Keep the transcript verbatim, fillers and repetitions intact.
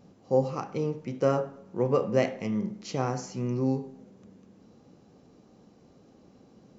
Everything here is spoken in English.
Ho Hak Ean Peter Robert Black and Chia Shi Lu